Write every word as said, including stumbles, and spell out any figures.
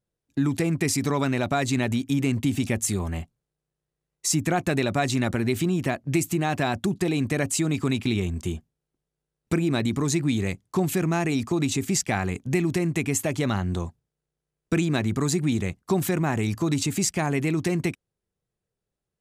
L'utente si trova nella pagina di identificazione. Si tratta della pagina predefinita destinata a tutte le interazioni con i clienti. Prima di proseguire, confermare il codice fiscale dell'utente che sta chiamando. Prima di proseguire, confermare il codice fiscale dell'utente